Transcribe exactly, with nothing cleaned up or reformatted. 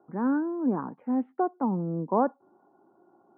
랑聊天 쓰던 것